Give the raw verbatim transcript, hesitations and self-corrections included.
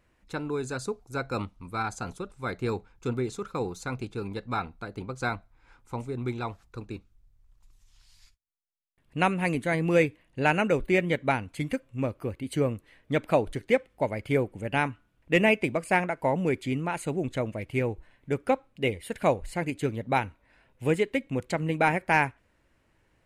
chăn nuôi gia súc, gia cầm và sản xuất vải thiều chuẩn bị xuất khẩu sang thị trường Nhật Bản tại tỉnh Bắc Giang. Phóng viên Minh Long thông tin. Năm hai không hai không là năm đầu tiên Nhật Bản chính thức mở cửa thị trường, nhập khẩu trực tiếp quả vải thiều của Việt Nam. Đến nay, tỉnh Bắc Giang đã có mười chín mã số vùng trồng vải thiều được cấp để xuất khẩu sang thị trường Nhật Bản, với diện tích một trăm lẻ ba héc ta.